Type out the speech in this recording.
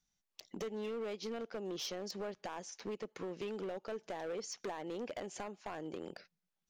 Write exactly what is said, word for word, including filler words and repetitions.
The new regional commissions were tasked with approving local tariffs, planning and some funding.